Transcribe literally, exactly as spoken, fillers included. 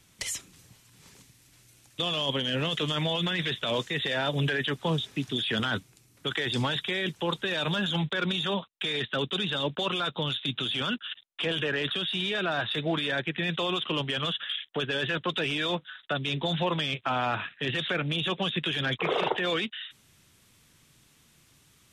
No, no, primero nosotros no hemos manifestado que sea un derecho constitucional. Lo que decimos es que el porte de armas es un permiso que está autorizado por la Constitución, que el derecho sí a la seguridad que tienen todos los colombianos pues debe ser protegido también conforme a ese permiso constitucional que existe hoy.